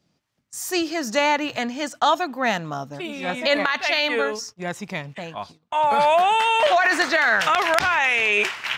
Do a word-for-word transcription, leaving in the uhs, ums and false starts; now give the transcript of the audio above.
see his daddy and his other grandmother yes, in my Thank chambers? You. Yes, he can. Thank oh. you. Oh! Court is adjourned. All right.